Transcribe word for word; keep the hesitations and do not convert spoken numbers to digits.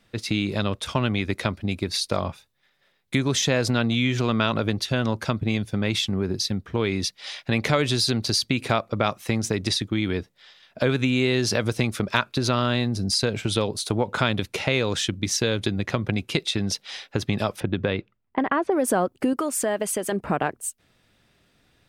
and autonomy the company gives staff. Google shares an unusual amount of internal company information with its employees and encourages them to speak up about things they disagree with. Over the years, everything from app designs and search results to what kind of kale should be served in the company kitchens has been up for debate. And as a result, Google services and products